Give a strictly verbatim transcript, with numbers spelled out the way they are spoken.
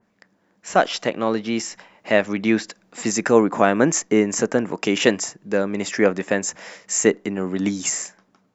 such technologies have reduced physical requirements in certain vocations the Ministry of Defence said in a release